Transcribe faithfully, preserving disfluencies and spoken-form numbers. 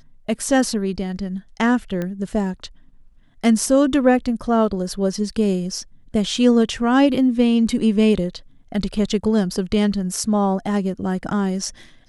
accessory Denton, after the fact. And so direct and cloudless was his gaze that Sheila tried in vain to evade it and to catch a glimpse of Denton's small agate-like eyes,